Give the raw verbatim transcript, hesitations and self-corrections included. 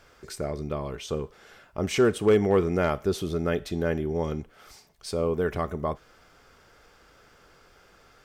six thousand dollars. So I'm sure it's way more than that. This was in nineteen ninety-one. So they're talking about